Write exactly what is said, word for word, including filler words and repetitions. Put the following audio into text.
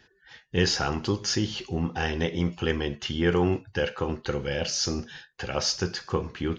Es handelt sich um eine Implementierung der kontroversen Trusted Computing